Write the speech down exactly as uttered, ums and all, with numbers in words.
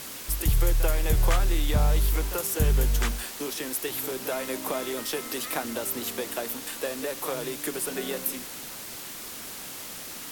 dich für deine Quali, ja, ich würd dasselbe tun. Du schämst dich für deine Quali und shit, ich kann das nicht begreifen, denn der Quali-Kürbis in dir jetzt zieht.